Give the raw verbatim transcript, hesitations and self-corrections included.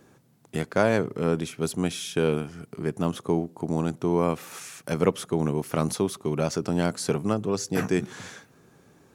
Jaká je, když vezmeš vietnamskou komunitu a evropskou nebo francouzskou, dá se to nějak srovnat vlastně ty